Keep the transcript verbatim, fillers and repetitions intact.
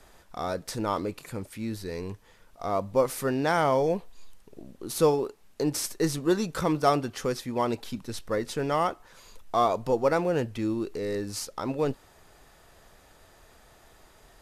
uh, to not make it confusing. Uh, but for now, so it's, it really comes down to choice if you want to keep the sprites or not. Uh, but what I'm going to do is I'm going